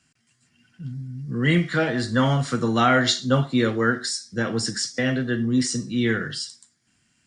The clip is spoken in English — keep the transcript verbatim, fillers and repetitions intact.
Riemke is known for the large Nokia works that was expanded in recent years.